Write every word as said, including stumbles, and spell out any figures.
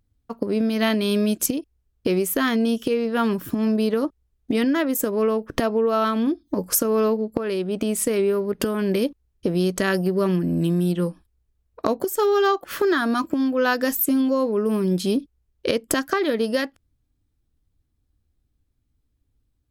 ku bimera n'emiti, ebisaaniiko ebiva mu ffumbiro, byonna bisobola okutabulwa wamu okusobola okukola ebiriisa eby'obutonde ebyetaagibwa mu nnimiro. Okusobola okufuna amakungula agasinga obulungi, ettaka lyo ligatta